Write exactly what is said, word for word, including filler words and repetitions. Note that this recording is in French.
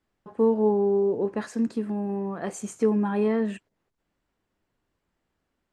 rapport aux aux personnes qui vont assister au mariage.